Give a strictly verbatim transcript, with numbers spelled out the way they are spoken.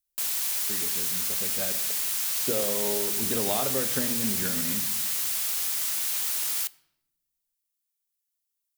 dishes and stuff like that. So we did a lot of our training in Germany.